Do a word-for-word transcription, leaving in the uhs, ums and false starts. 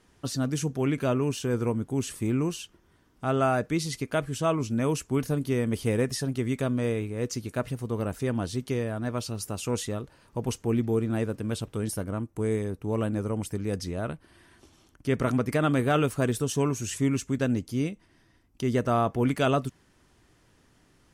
να συναντήσω πολύ καλούς δρομικούς φίλους, αλλά επίσης και κάποιους άλλους νέους που ήρθαν και με χαιρέτησαν και βγήκαμε έτσι και κάποια φωτογραφία μαζί και ανέβασα στα social, όπως πολλοί μπορεί να είδατε μέσα από το Instagram που, του όλα είναι δρόμος τελεία τζι άρ. Και πραγματικά ένα μεγάλο ευχαριστώ σε όλους τους φίλους που ήταν εκεί και για τα πολύ καλά τους